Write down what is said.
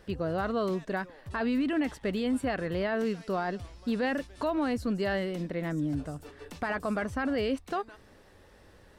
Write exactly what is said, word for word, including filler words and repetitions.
Pico Eduardo Dutra a vivir una experiencia de realidad virtual y ver cómo es un día de entrenamiento. Para conversar de esto,